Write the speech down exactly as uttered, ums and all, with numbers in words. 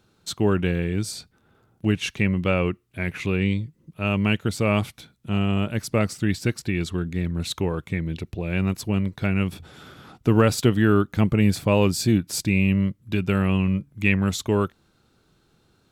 Score Days, which came about actually uh, Microsoft uh, Xbox three sixty is where Gamerscore came into play, and that's when kind of the rest of your companies followed suit. Steam did their own Gamerscore.